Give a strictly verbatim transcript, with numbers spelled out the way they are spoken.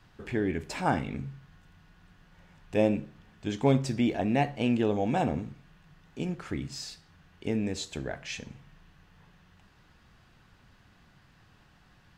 a period of time, then there's going to be a net angular momentum increase in this direction.